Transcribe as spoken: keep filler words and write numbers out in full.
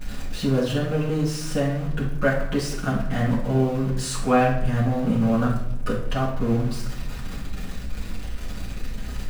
She was randomly sent to practice on an old square piano in one of the top rooms.